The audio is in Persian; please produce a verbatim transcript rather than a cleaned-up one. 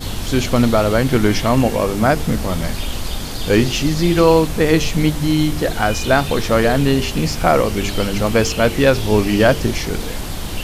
حفظش کنه، بنابراین جلوی شما مقاومت میکنه. داری چیزی رو بهش میگی که اصلا خوشایندش نیست خرابش کنه، چون قسمتی از هویتش شده.